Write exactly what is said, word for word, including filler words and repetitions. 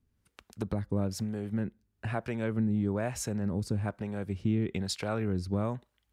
the Black Lives Movement happening over in the U S and then also happening over here in Australia as well.